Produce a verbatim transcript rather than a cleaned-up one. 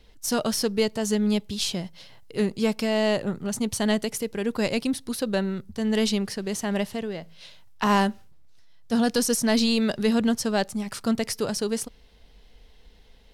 co o sobě ta země píše, jaké vlastně psané texty produkuje, jakým způsobem ten režim k sobě sám referuje. A tohle to se snažím vyhodnocovat nějak v kontextu a souvislosti.